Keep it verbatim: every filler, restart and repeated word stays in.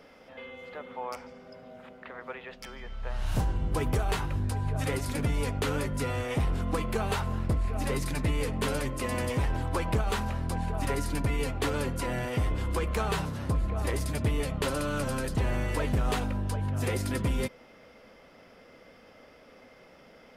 Step four, everybody just do your thing. Wake up, today's gonna be a good day. Wake up, today's gonna be a good day. Wake up, today's gonna be a good day. Wake up, today's gonna be a good day. Wake up, today's gonna be a